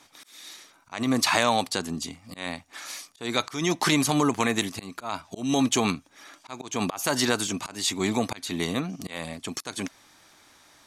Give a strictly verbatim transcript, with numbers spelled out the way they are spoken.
아니면 자영업자든지. 예. 저희가 근육크림 선물로 보내드릴 테니까 온몸 좀 하고 좀 마사지라도 좀 받으시고 일공팔칠 님. 예. 좀 부탁 좀.